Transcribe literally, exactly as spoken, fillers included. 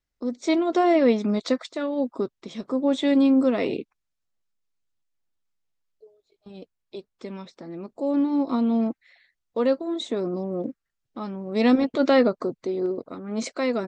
うちの代めちゃくちゃ多くってひゃくごじゅうにんぐらいに行ってましたね。向こうの、あの、オレゴン州の、あの、ウィラメット大学っていう、あの、西海岸